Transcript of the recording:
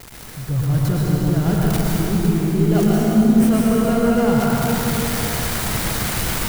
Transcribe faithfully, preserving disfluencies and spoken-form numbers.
गव्हाच्या पोत्यात सापडला.